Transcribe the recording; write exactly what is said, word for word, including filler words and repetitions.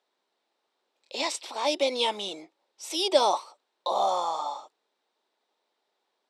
Er ist frei, Benjamin. Sieh doch. Oh.